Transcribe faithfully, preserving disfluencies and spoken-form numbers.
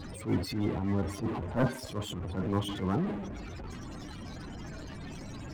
Sweetie am werthu popeth dros y bythefnos yma.